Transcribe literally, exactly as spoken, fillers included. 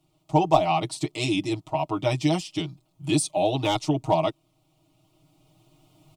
probiotics to aid in proper digestion. This all-natural product